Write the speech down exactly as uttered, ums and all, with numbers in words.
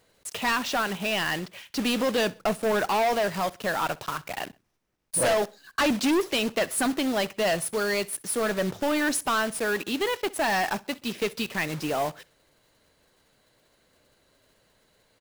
cash on hand to be able to afford all their health care out of pocket. So right. I do think that something like this, where it's sort of employer sponsored, even if it's a, a fifty-fifty kind of deal,